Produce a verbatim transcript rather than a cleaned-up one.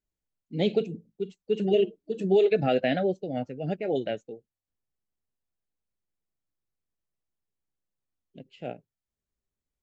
नहीं, कुछ कुछ कुछ बोल कुछ बोल के भागता है ना वो, उसको वहां से वहां क्या बोलता है उसको? अच्छा।